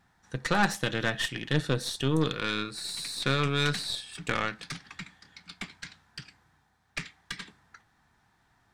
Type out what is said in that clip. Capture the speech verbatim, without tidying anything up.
The class that it actually refers to is service dot